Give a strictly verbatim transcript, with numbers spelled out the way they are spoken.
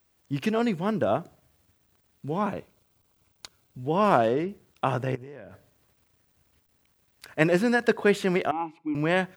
You can only wonder, why? Why are they there? And isn't that the question we ask when we're